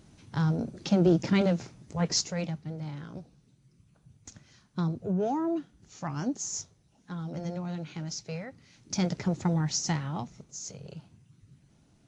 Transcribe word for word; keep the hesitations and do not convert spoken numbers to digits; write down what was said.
um, can be kind of like straight up and down. Um, warm fronts um, in the northern hemisphere tend to come from our south. Let's see.